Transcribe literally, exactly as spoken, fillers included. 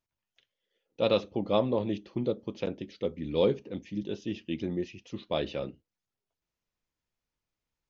Da das Programm noch nicht hundertprozentig stabil läuft, empfiehlt es sich, regelmäßig zu speichern.